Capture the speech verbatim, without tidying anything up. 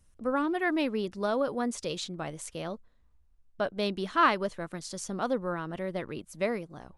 A barometer may read low at one station by the scale, but may be high with reference to some other barometer that reads very low.